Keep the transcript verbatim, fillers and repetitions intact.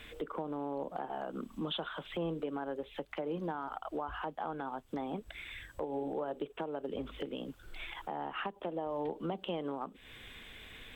بيكونوا مشخصين بمرض السكري نوع واحد أو نوع اثنين وبيتطلب الإنسولين. حتى لو ما كانوا